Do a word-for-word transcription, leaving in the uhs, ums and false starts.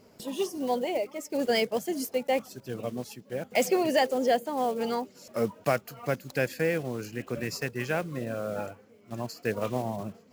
Je veux juste vous demander, qu'est-ce que vous en avez pensé du spectacle ? C'était vraiment super. Est-ce que vous vous attendiez à ça en venant ? euh, pas, tout, pas tout à fait, je les connaissais déjà, mais euh, non, non, c'était vraiment... Euh...